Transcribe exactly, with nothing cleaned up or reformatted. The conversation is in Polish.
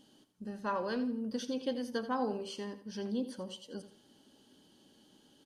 Bywałem, gdyż niekiedy zdawało mi się, że nicość